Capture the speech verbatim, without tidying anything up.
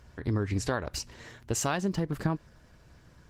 emerging startups. The size and type of company